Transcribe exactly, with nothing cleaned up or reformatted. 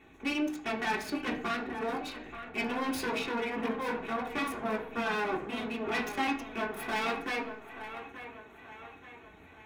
streams that are super fun to watch, and also show you the whole process of uh, building websites from start